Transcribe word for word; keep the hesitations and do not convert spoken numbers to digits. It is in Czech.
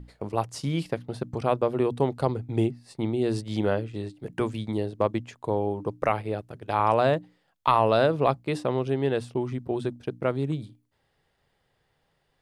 vlacích, tak jsme se pořád bavili o tom, kam my s nimi jezdíme, že jezdíme do Vídně s babičkou, do Prahy a tak dále, ale vlaky samozřejmě neslouží pouze k přepravě lidí.